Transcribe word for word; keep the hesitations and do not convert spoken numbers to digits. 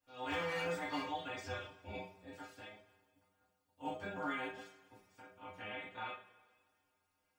So anyway, how does that go? They said, hmm, interesting. Open branch. Okay, got